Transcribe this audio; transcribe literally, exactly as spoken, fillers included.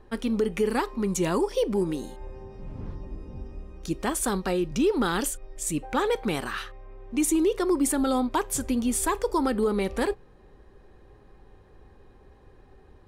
makin bergerak menjauhi bumi. Kita sampai di Mars, si planet merah. Di sini kamu bisa melompat setinggi satu koma dua meter